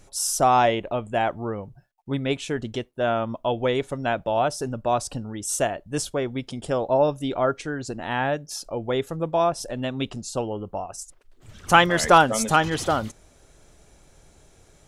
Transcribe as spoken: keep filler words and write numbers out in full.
outside of that room. We make sure to get them away from that boss, and the boss can reset. This way we can kill all of the archers and adds away from the boss, and then we can solo the boss. Time your stuns. Time your stuns.